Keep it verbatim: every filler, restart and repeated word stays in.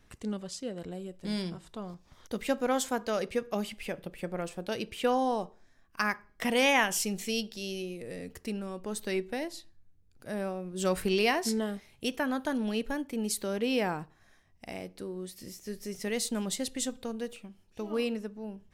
Κτηνοβασία δεν λέγεται mm. αυτό. Το πιο πρόσφατο, η πιο, όχι πιο, το πιο πρόσφατο, η πιο ακραία συνθήκη ε, κτηνο, πώς το είπες, ε, ζωοφιλίας, ναι. ήταν όταν μου είπαν την ιστορία ε, του, της, της ιστορίας συνωμοσίας πίσω από τον τέτοιο, το oh. Winnie the Pooh.